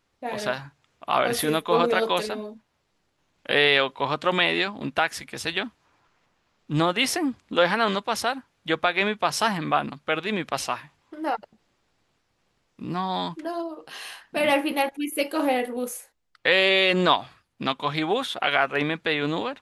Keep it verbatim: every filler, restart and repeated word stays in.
O claro. sea, a ver O si si uno coge escoge otra cosa, otro. eh, o coge otro medio, un taxi, qué sé yo. No dicen, lo dejan a uno pasar. Yo pagué mi pasaje en vano, perdí mi pasaje. No, No, no. Pero al final fuiste a coger bus. eh, no, no cogí bus, agarré y me pedí un Uber.